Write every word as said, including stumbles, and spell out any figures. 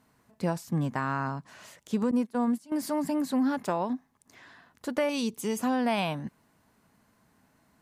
되었습니다. 기분이 좀 싱숭생숭하죠? 투데이 이즈 설렘.